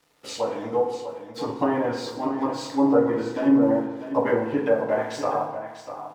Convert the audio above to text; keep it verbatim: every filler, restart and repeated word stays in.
a slight angle. Slight angle. So the plan is, once, once I get this game there, I'll be able to hit that backstop. backstop.